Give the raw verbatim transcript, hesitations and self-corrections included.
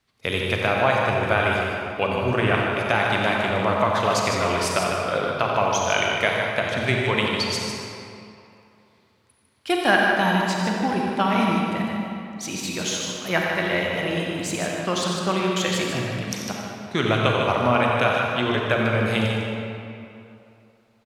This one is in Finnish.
Eli tämä vaihteluväli on hurja, ja tämäkin, nämäkin on vain kaksi laskennallista ö, tapausta, eli täysin riippuen ihmisistä. Ketä tämä nyt sitten kurittaa eniten? Siis jos ajattelee eri ihmisiä, tuossa oli yksi esimerkki, mutta... Kyllä, on varmaan, että juuri tämmöinen